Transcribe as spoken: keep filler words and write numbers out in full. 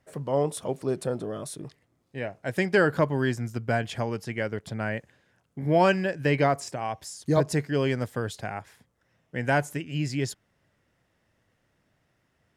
for Bones. Hopefully it turns around soon. Yeah, I think there are a couple reasons the bench held it together tonight. One, they got stops, yep. particularly in the first half. I mean, that's the easiest.